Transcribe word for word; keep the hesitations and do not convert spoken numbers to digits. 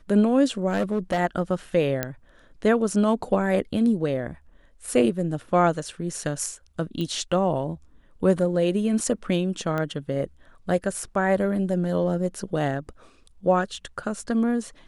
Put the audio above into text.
The noise rivaled that of a fair. There was no quiet anywhere, save in the farthest recess of each stall, where the lady in supreme charge of it, like a spider in the middle of its web, watched customers